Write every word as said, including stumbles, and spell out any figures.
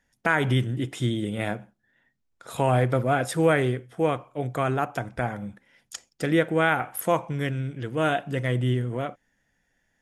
ใต้ดินอีกทีอย่างเงี้ยครับคอยแบบว่าช่วยพวกองค์กรลับต่างๆจะเรียกว่าฟอกเงินหรือว่ายังไงดีหรือว่า